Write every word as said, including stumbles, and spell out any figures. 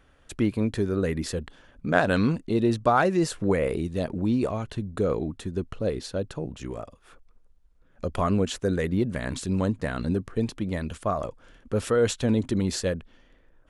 Speaking to the lady, said, "Madam, it is by this way that we are to go to the place I told you of." Upon which the lady advanced and went down, and the prince began to follow, but first turning to me said,